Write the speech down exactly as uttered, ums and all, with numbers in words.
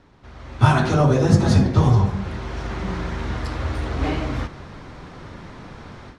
para que lo obedezcas en todo.